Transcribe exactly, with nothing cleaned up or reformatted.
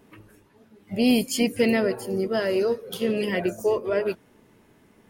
b'iyi kipe n'abakinnyi bayo by'umwihariko babigaragaje.